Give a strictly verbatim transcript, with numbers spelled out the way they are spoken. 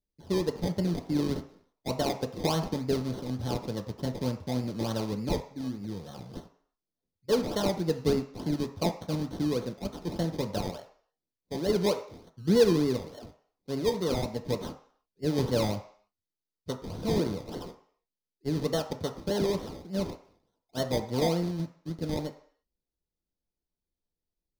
So the company feared about the price and business impact of a potential employment matter would not be realized. They started a debate treated Prop twenty-two as an existential ballot. So they were really ill. They looked at it because it was a precarious. It was about the precariousness of a growing economic